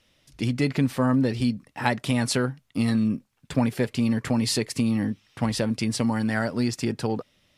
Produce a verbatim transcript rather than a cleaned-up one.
he did confirm that he had cancer in twenty fifteen or twenty sixteen or twenty seventeen, somewhere in there. At least he had told